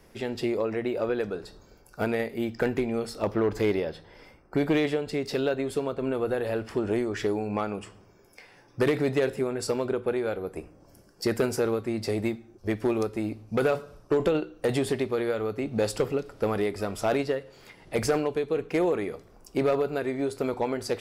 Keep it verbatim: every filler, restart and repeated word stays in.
છે already available છે અને એ કન્ટિન્યુઅસ અપલોડ થઈ રહ્યા છે. ક્વિક રિવિઝન છે એ છેલ્લા દિવસોમાં તમને વધારે હેલ્પફુલ રહ્યું હશે એવું હું માનું છું. દરેક વિદ્યાર્થીઓને સમગ્ર પરિવાર વતી, ચેતન સર વતી, જયદીપ, વિપુલ વતી, બધા ટોટલ એજ્યુસિટી પરિવાર વતી બેસ્ટ ઓફ લક. તમારી એક્ઝામ સારી જાય. એક્ઝામનો પેપર કેવો રહ્યો એ બાબતના રિવ્યૂઝ તમે કોમેન્ટ સેક્શન